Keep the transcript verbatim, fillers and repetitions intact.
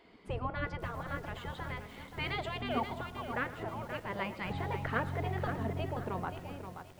સિંહોના જે ધામાના દ્રશ્યો છે ને તેને જોઈને લોકોમાં થોડા જરૂરથી ફેલાઈ જાય છે અને ખાસ કરીને તો ધરતીપુત્રોમાં